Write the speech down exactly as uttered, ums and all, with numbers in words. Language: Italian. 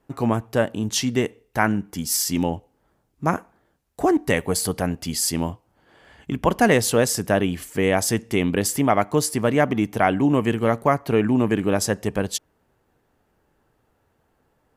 Bancomat incide tantissimo. Ma quant'è questo tantissimo? Il portale S O S Tariffe a settembre stimava costi variabili tra l'uno virgola quattro e l'uno virgola sette per cento.